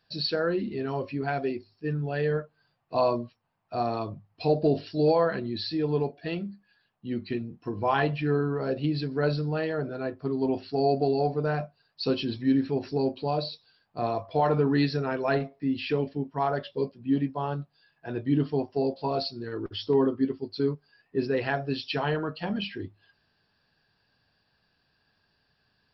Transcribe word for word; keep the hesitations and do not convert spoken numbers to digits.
necessary. You know, if you have a thin layer of uh, pulpal floor and you see a little pink, you can provide your adhesive resin layer, and then I'd put a little flowable over that, such as Beautiful Flow Plus. Uh, part of the reason I like the Shofu products, both the Beauty Bond and the Beautiful Flow Plus and their Restorative Beautiful two, is they have this Gyrmer chemistry.